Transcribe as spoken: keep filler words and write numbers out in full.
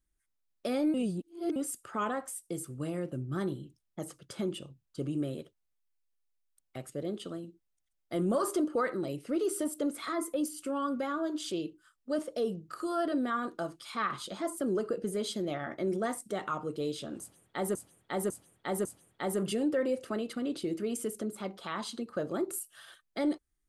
In-use products is where the money has the potential to be made exponentially. And most importantly, three D Systems has a strong balance sheet with a good amount of cash. It has some liquid position there and less debt obligations. As of as of as of as of June thirtieth, twenty twenty-two, three D Systems had cash and equivalents and